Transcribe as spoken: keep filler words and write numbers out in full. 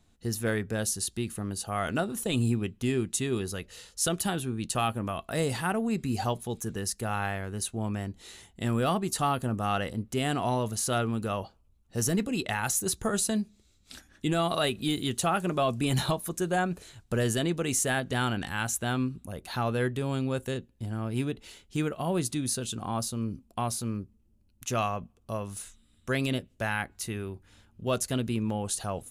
his very best to speak from his heart. Another thing he would do too is like sometimes we'd be talking about, hey, how do we be helpful to this guy or this woman? And we'd all be talking about it, and Dan all of a sudden would go, has anybody asked this person? You know, like you're talking about being helpful to them, but has anybody sat down and asked them like how they're doing with it? You know, he would he would always do such an awesome, awesome job of bringing it back to what's going to be most helpful.